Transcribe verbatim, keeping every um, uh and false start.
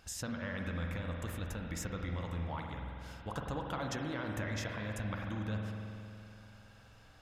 السمع عندما كانت طفلة بسبب مرض معين، وقد توقع الجميع أن تعيش حياة محدودة